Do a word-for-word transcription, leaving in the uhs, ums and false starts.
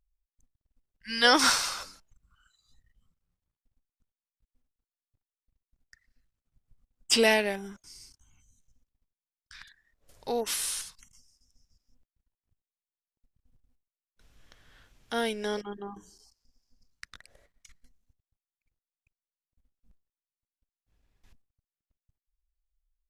No. Claro. Uf. Ay, no, no, no.